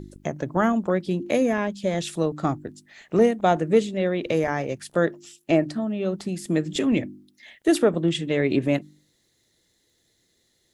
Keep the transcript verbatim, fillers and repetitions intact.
at the groundbreaking A I Cash Flow Conference, led by the visionary A I expert Antonio T. Smith Junior This revolutionary event